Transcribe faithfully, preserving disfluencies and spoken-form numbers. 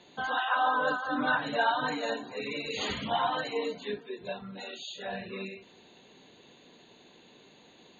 صحاوة اسمع يا يزيد ما يجب دم الشهيد.